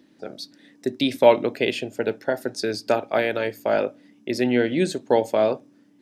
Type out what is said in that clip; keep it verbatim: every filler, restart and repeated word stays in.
The default location for the preferences dot ini file is in your user profile